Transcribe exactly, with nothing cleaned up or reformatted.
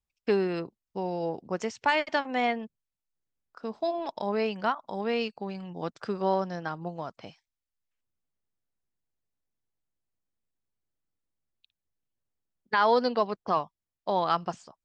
그, 뭐, 뭐지? 스파이더맨 그 홈 어웨이인가? 어웨이 고잉 뭐 그거는 안 본 것 같아. 나오는 거부터 어, 안 봤어.